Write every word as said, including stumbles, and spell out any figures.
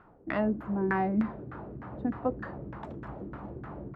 as my checkbook.